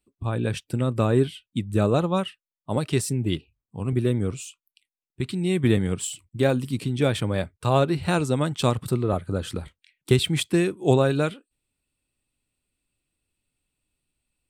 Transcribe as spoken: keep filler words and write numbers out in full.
paylaştığına dair iddialar var ama kesin değil. Onu bilemiyoruz. Peki niye bilemiyoruz? Geldik ikinci aşamaya. Tarih her zaman çarpıtılır arkadaşlar. Geçmişte olaylar